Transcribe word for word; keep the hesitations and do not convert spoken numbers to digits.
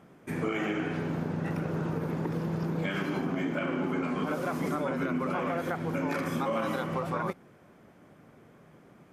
Espanha. Quero cumprimentar o governador da província. Más para atrás, por favor. Más para atrás, por favor.